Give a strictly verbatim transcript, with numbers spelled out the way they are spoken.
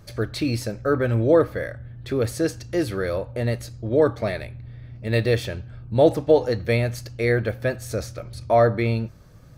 expertise in urban warfare to assist Israel in its war planning. In addition, multiple advanced air defense systems are being